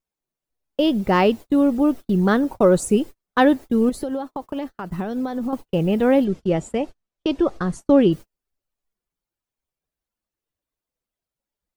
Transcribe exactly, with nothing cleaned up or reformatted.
এই গাইড ট্যুৰবোৰ কিমান খৰচী আৰু ট্যুৰ চলোৱাসকলে সাধাৰণ মানুহক কেনেদৰে লুটি আছে সেইটো আচৰিত।